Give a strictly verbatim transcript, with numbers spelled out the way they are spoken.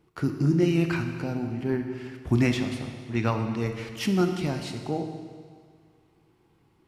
그 은혜의 강가로우리를 보내셔서 우리 가운데 충만케 하시고